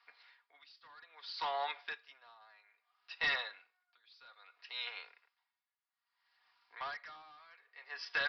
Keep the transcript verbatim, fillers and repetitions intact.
We'll be starting with Psalm fifty-nine, ten through seventeen. My God, in his steadfast